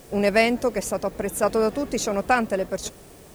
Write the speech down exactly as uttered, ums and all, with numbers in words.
Un evento che è stato apprezzato da tutti, sono tante le persone